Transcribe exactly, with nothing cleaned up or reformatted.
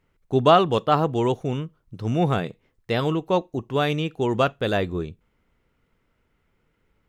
কোবাল বতাহ বৰষুণ ধুমুহাই তেওঁলোকক উটুৱাই নি কৰবাত পেলায়গৈ